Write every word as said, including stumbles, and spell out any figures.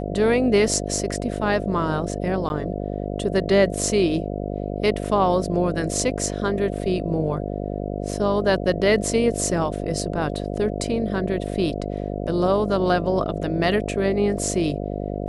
During this sixty-five miles airline to the Dead Sea, it falls more than six hundred feet more, so that the Dead Sea itself is about thirteen hundred feet below the level of the Mediterranean Sea,